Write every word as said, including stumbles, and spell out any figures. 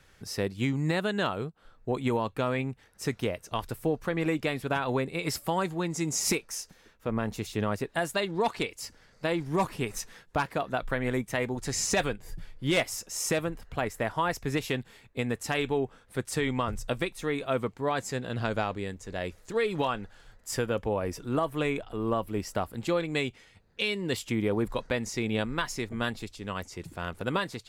said, you never know what you are going to get. After four Premier League games without a win, it is five wins in six for Manchester United as they rocket, they rocket back up that Premier League table to seventh. Yes, seventh place, their highest position in the table for two months. A victory over Brighton and Hove Albion today, three one to the boys. Lovely, lovely stuff. And joining me in the studio, we've got Ben Senior, massive Manchester United fan for the Manchester